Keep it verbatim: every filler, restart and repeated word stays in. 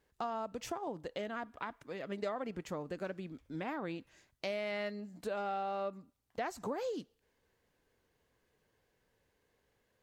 uh, betrothed. And I, I, I mean, they're already betrothed. They're going to be married. And um, that's great.